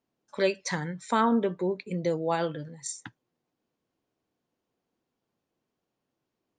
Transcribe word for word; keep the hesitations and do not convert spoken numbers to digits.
Creighton found the book in the wilderness.